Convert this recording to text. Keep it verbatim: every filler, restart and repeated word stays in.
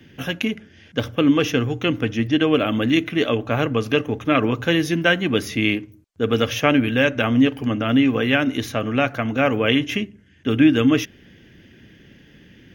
کې د خپل مشر حکم په جدي ډول عملي کړي او که هر بزګر کوکنار وکړي زنداني بسي. د بدخشان ولایت د امنیه قومندانۍ ویان احسان الله کمګار وایي چې د دوی د مشر